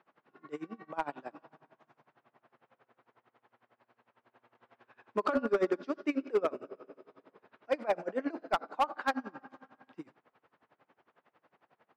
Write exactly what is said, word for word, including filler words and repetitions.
đến ba lần. Một con người được Chúa tin tưởng, ấy vậy mà đến lúc gặp khó khăn thì